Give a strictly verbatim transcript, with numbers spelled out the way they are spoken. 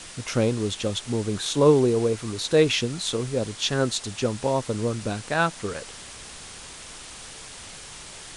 The train was just moving slowly away from the station, so he had a chance to jump off and run back after it.